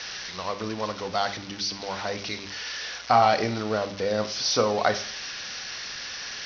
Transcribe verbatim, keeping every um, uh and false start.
You know, I really want to go back and do some more hiking uh, in and around Banff. So I